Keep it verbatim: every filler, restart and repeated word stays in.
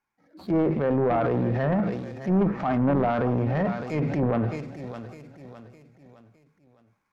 ये वैल्यू आ रही है, टी फाइनल आ रही है इक्यासी।